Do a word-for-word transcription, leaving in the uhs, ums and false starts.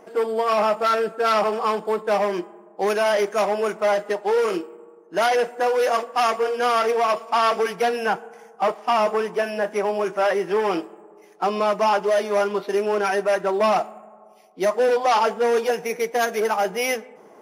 الله فأنساهم أنفسهم أولئك هم الفاسقون. لا يستوي أصحاب النار وأصحاب الجنة، أصحاب الجنة هم الفائزون. أما بعد، أيها المسلمون عباد الله، يقول الله عز وجل في كتابه العزيز: